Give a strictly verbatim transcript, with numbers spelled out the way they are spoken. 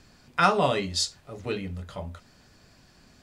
Allies of William the Conqueror.